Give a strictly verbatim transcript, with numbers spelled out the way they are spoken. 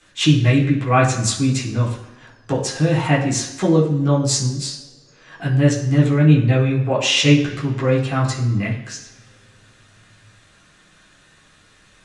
She may be bright and sweet enough, but her head is full of nonsense, and there's never any knowing what shape it'll break out in next.